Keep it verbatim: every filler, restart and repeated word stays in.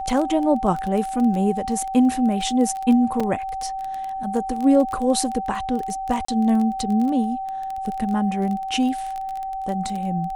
Tell General Barclay from me that his information is incorrect, and that the real course of the battle is better known to me, the Commander-in-Chief, than to him.